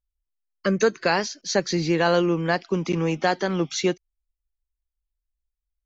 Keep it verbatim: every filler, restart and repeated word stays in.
En tot cas, s'exigirà a l'alumnat continuïtat en l'opció triada.